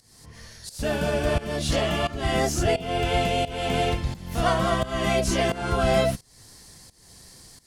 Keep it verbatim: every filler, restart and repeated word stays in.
Search endlessly, find till we